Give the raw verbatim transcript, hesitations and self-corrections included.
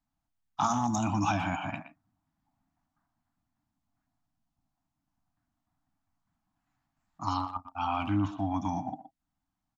ああ、なるほど、はいはいはい。ああ、なるほど。